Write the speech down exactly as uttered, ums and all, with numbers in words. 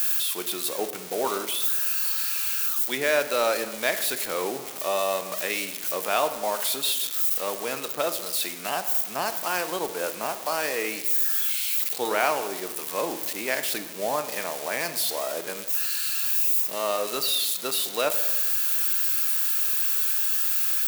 switches open borders. We had uh, in Mexico um, a avowed Marxist uh, win the presidency, not not by a little bit, not by a plurality of the vote. He actually won in a landslide, and uh, this this left